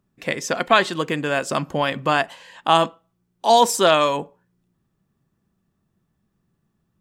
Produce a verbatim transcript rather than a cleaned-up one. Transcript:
Okay, so I probably should look into that at some point. But um, also,